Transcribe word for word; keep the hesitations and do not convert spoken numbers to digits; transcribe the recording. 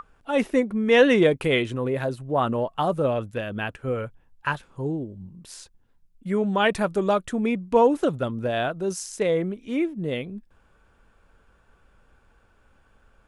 I think Millie occasionally has one or other of them at her at-homes. You might have the luck to meet both of them there the same evening.